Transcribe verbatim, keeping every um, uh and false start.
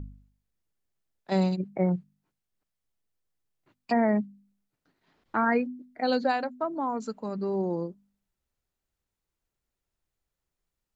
É, é, é. Aí ela já era famosa quando.